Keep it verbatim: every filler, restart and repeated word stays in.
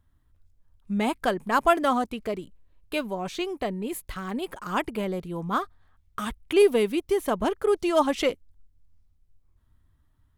મેં કલ્પના પણ નહોતી કરી કે વોશિંગ્ટનની સ્થાનિક આર્ટ ગેલેરીઓમાં આટલી વૈવિધ્યસભર કૃતિઓ હશે.